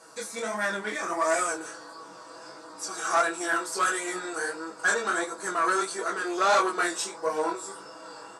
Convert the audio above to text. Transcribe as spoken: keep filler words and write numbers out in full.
Just, you know, random video in a while, and it's fucking hot in here. I'm sweating, and I think my makeup came out really cute. I'm in love with my cheekbones.